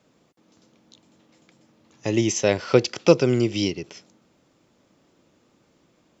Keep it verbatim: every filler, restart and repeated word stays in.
алиса хоть кто то мне верит